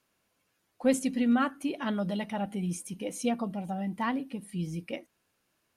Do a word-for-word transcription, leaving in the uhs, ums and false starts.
Questi primati hanno delle caratteristiche sia comportamentali che fisiche.